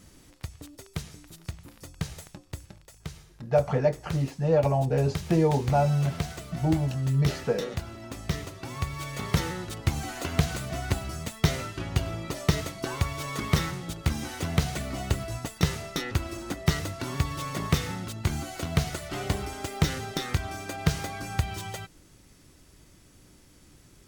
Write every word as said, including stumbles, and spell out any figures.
D'après l'actrice néerlandaise Theo Man-Boomeister.